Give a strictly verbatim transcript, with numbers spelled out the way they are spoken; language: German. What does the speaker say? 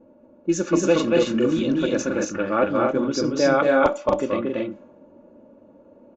Diese Verbrechen dürfen nie in Vergessenheit geraten und wir müssen der Opfer gedenken.